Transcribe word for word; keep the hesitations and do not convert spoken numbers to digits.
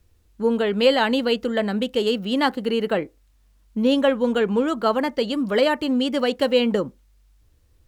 உங்கள் மேல் அணி வைத்துள்ள நம்பிக்கையை வீணாக்குகிறீர்கள். நீங்கள் உங்கள் முழு கவனத்தையும் விளையாட்டின் மீது வைக்க வேண்டும்.